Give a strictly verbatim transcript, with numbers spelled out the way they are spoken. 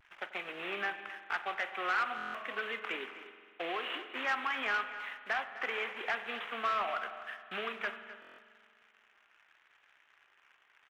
feminina acontece lá no Bosque dos Ipês, hoje e amanhã, das treze às vinte e uma horas. Muitas